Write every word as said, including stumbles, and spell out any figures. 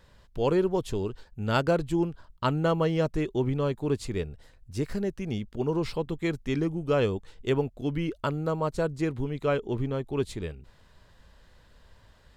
পরের বছর নাগার্জুন আন্নামাইয়াতে অভিনয় করেছিলেন, যেখানে তিনি পনেরো শতকের তেলুগু গায়ক এবং কবি আন্নামাচার্যের ভূমিকায় অভিনয় করেছিলেন।